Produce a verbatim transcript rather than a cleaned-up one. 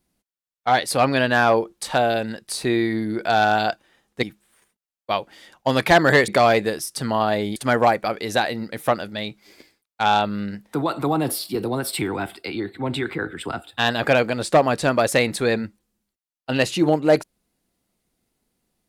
All right, so I'm going to now turn to uh, the well on the camera here. It's the guy that's to my to my right, but is that in, in front of me? Um, the one, the one that's yeah, the one that's to your left, your one to your character's left. And I'm going to, I'm going to start my turn by saying to him, "Unless you want legs."